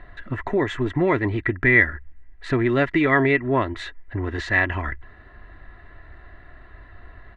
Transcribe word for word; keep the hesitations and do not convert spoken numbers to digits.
of course, was more than he could bear, so he left the army at once and with a sad heart.